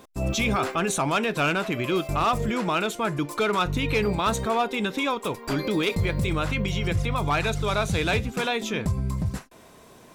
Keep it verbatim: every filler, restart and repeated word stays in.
જી હા, અને સામાન્ય ધારણાથી વિરુદ્ધ આ ફ્લૂ માણસમાં ડુક્કરમાંથી કે એનું માંસ ખાવાથી નથી આવતો. ઉલટું એક વ્યક્તિમાંથી બીજી વ્યક્તિમાં વાયરસ દ્વારા સહેલાઈથી ફેલાય છે.